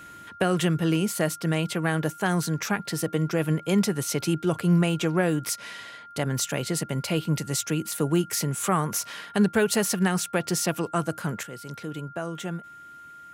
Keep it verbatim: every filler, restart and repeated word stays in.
Belgian police estimate around a thousand tractors have been driven into the city, blocking major roads. Demonstrators have been taking to the streets for weeks in France, and the protests have now spread to several other countries, including Belgium.